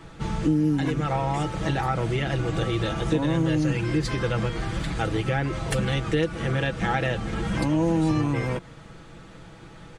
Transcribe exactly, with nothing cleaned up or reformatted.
Hmm. Al-Emirat Al-Arabiyah Al-Muttahida. Itu oh. dalam bahasa Inggris kita dapat artikan United Emirates Arab. Oh.